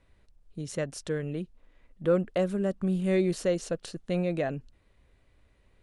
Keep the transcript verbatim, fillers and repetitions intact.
he said sternly. "Don't ever let me hear you say such a thing again."